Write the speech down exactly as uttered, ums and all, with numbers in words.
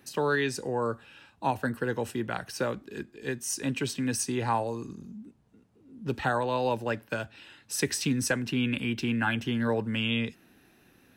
stories or offering critical feedback. So it, it's interesting to see how the parallel of like the sixteen, seventeen, eighteen, nineteen year old me